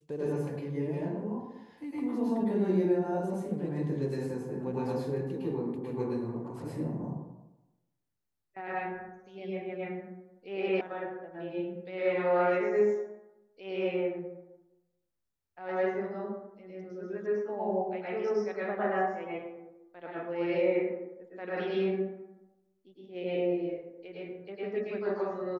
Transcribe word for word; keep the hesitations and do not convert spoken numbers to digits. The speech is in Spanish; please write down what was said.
esperas hasta que llegue algo, incluso aunque no llegue nada, simplemente les deseas de buena suerte y que, vuel- que vuelvan en una ocasión, ¿no? Claro, sí, entiendo. Eh, bueno, también, pero a veces, eh, a veces no. Entonces es como, hay que buscar un balance ahí para poder estar bien y que el- este tipo de cosas no